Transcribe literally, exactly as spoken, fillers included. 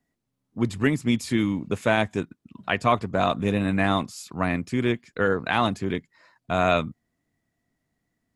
which brings me to the fact that I talked about they didn't announce Ryan Tudyk or Alan Tudyk. Uh,